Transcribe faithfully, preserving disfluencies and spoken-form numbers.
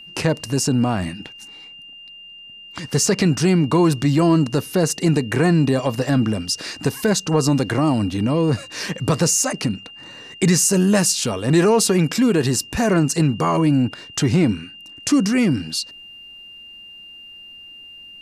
kept this in mind. The second dream goes beyond the first in the grandeur of the emblems. The first was on the ground, you know, but the second, it is celestial, and it also included his parents in bowing to him. Two dreams.